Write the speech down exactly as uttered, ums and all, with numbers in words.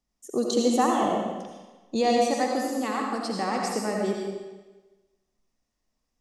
utilizar ela. E aí você vai cozinhar a quantidade, você vai ver